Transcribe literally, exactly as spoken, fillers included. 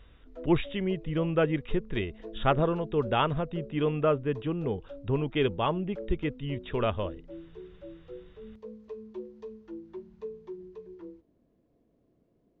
পশ্চিমী তীরন্দাজির ক্ষেত্রে সাধারণত ডানহাতি তীরন্দাজদের জন্য ধনুকের বাম দিক থেকে তীর ছোড়া হয়।